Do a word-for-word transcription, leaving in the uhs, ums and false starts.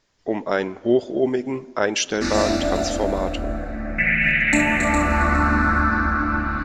um einen hochohmigen, einstellbaren Transformator.